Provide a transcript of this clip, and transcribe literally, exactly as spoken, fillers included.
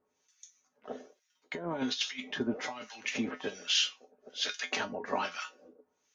"Go and speak to the tribal chieftains," said the camel-driver.